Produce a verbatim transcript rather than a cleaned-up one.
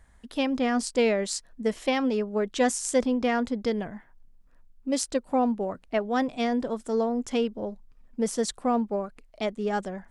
He came downstairs. The family were just sitting down to dinner. Mister Kronborg at one end of the long table, Missus Kronborg at the other.